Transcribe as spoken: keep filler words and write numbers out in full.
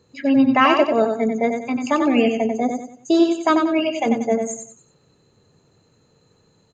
between indictable offences and summary offences, see summary offences.